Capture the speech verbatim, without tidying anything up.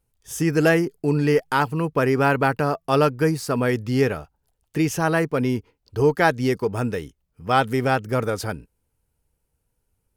सिदलाई उनले आफ्नो परिवारबाट अलग्गै समय दिएर त्रिसालाई पनि धोका दिएको भन्दै वादविवाद गर्दछन्।